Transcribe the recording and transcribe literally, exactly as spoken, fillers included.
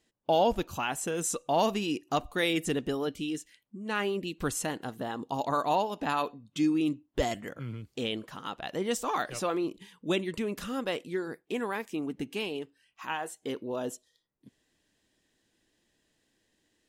all the classes, all the upgrades and abilities, ninety percent of them are all about doing better mm-hmm. in combat. They just are. Yep. So, I mean, when you're doing combat, you're interacting with the game as it was